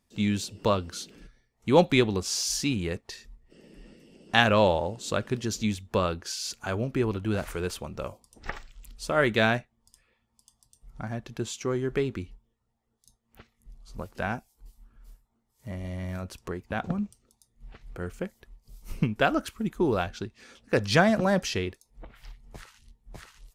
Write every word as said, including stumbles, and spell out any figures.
use bugs. You won't be able to see it at all, so I could just use bugs. I won't be able to do that for this one, though. Sorry, guy. I had to destroy your baby. So like that. And let's break that one. Perfect. That looks pretty cool, actually. Like a giant lampshade.